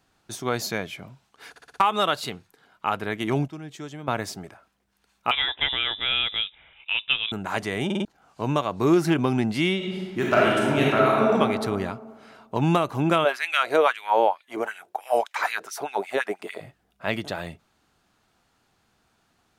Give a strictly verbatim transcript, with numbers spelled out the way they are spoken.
수가 있어야죠. 다음날 아침 아들에게 용돈을 쥐어주며 말했습니다. 아, 낮에 엄마가 무엇을 먹는지 여기다 종이에다가 꼼꼼하게 적어야 엄마 건강을 생각해가지고 이번에는 꼭 다이어트 성공해야 된 게 알겠지?